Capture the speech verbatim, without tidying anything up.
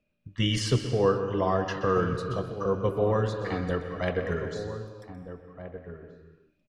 These support large herds of herbivores and their predators.